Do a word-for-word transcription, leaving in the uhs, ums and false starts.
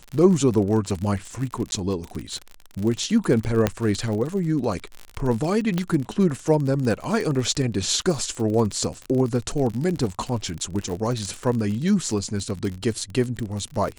Those are the words of my frequent soliloquies, which you can paraphrase however you like, provided you conclude from them that I understand disgust for oneself or the torment of conscience which arises from the uselessness of the gifts given to us by